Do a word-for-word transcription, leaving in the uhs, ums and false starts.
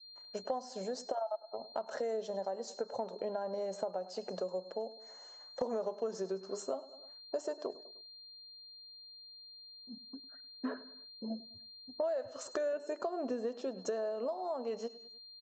Je pense juste à, après généraliste, je peux prendre une année sabbatique de repos pour me reposer de tout ça. Et c'est tout. Ouais, parce que c'est quand même des études euh, longues et difficiles.